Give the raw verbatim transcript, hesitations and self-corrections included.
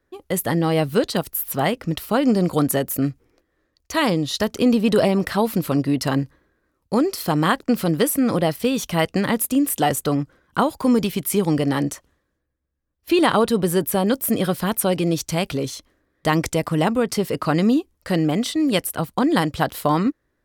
ist ein neuer Wirtschaftszweig mit folgenden Grundsätzen: Teilen statt individuellem Kaufen von Gütern und Vermarkten von Wissen oder Fähigkeiten als Dienstleistung, auch Kommodifizierung genannt. Viele Autobesitzer nutzen ihre Fahrzeuge nicht täglich. Dank der Collaborative Economy können Menschen jetzt auf Online-Plattformen